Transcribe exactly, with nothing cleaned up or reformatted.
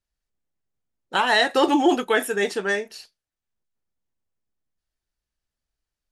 Ah, é? Todo mundo, coincidentemente.